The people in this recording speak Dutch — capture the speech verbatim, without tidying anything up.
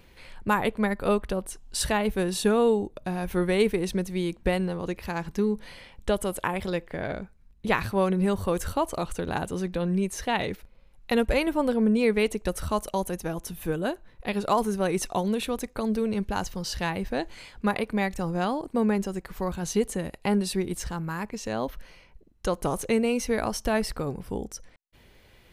Maar ik merk ook dat schrijven zo uh, verweven is met wie ik ben en wat ik graag doe, dat dat eigenlijk uh, ja, gewoon een heel groot gat achterlaat als ik dan niet schrijf. En op een of andere manier weet ik dat gat altijd wel te vullen. Er is altijd wel iets anders wat ik kan doen in plaats van schrijven. Maar ik merk dan wel, het moment dat ik ervoor ga zitten en dus weer iets ga maken zelf, dat dat ineens weer als thuiskomen voelt.